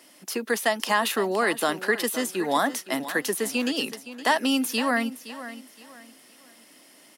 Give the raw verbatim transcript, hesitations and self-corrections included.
two percent cash rewards on purchases you want and purchases you need. That means you earn